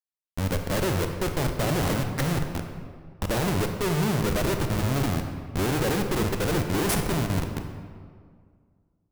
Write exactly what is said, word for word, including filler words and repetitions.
இந்த கடை எப்ப பார்த்தாலும் அழுக்கா இருக்கு. அதான எப்பயுமே இந்த வர்றதுக்கு முன்னாடி ஒரு தடவைக்கு ரெண்டு தடவை யோசிக்க முடியும்.